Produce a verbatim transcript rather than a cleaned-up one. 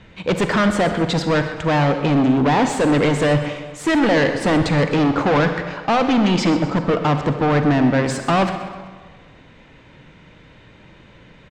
It's a concept which has worked well in the U S, and there is a similar centre in Cork. I'll be meeting a couple of the board members of